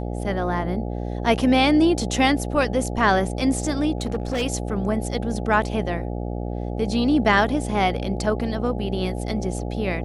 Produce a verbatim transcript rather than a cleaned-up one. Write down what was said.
said Aladdin. "I command thee to transport this palace instantly to the place from whence it was brought hither." The genie bowed his head in token of obedience and disappeared.